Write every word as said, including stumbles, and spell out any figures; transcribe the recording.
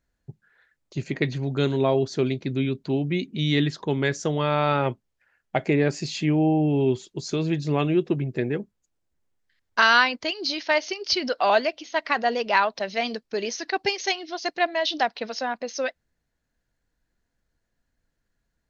que fica divulgando lá o seu link do YouTube e eles começam a, a querer assistir os, os seus vídeos lá no YouTube, entendeu? Ah, entendi, faz sentido. Olha que sacada legal, tá vendo? Por isso que eu pensei em você pra me ajudar, porque você é uma pessoa